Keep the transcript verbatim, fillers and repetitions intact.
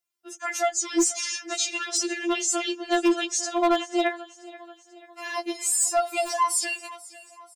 With contract signs, but you can also go to my site and there'll be links to all of there. That is so fantastic.